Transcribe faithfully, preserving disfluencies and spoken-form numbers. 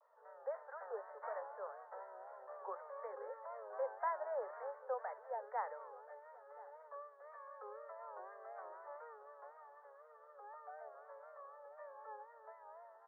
De fruto en su corazón. Con ustedes, el Padre Ernesto María Caro.